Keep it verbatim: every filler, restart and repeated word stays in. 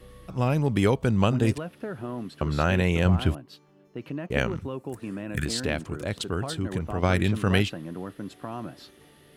The line will be open Monday from nine A M to five P M It is staffed with experts who can provide information